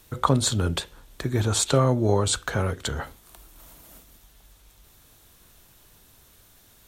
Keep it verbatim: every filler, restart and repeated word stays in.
a consonant to get a Star Wars character.